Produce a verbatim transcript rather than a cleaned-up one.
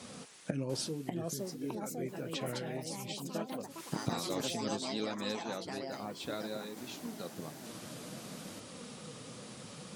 And also, a dalším rozdílem je, že Advaita Acharya je Višnu tattva.